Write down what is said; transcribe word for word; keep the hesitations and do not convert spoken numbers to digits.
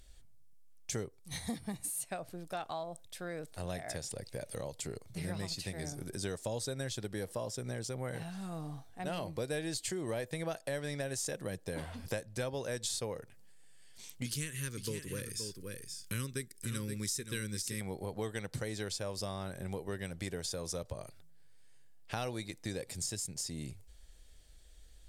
True. So we've got all truth. I like there. Tests like that. They're all true. They're it makes you true. think, is, is there a false in there? Should there be a false in there somewhere? No. I no, mean, but that is true, right? Think about everything that is said right there. That double-edged sword. You can't have it, both, can't ways. Have it both ways. I don't think, you know, think, when we sit there in this game, what, what we're going to praise ourselves on and what we're going to beat ourselves up on. How do we get through that consistency